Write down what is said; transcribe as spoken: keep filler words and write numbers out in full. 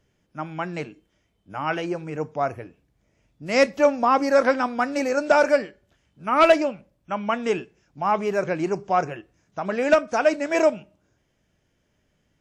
நம் மண்ணில் நாளையும் இருப்பார்கள். நேற்றும் மாவீரர்கள் நம் மண்ணில் இருந்தார்கள், நாளையும் நம் மண்ணில் மாவீரர்கள் இருப்பார்கள். தமிழீழம் தலை நிமிரும்.